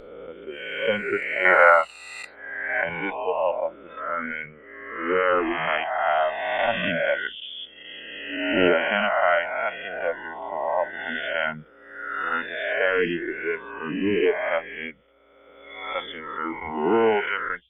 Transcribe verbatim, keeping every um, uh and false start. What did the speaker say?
Such a world difference